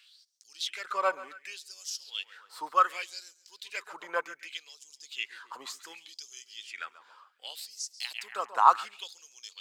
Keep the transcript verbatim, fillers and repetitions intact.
পরিষ্কার করার নির্দেশ দেওয়ার সময় সুপারভাইজারের প্রতিটা খুঁটিনাটির দিকে নজর দেখে আমি স্তম্ভিত হয়ে গিয়েছিলাম। অফিস এতটা দাগহীন কখনো মনে হয়